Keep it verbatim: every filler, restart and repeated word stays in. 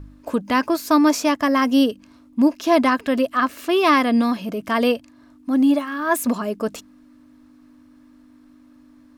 खुट्टाको समस्याका लागि मुख्य डाक्टरले आफै आएर नहेरेकाले म निराश भएको थिएँ।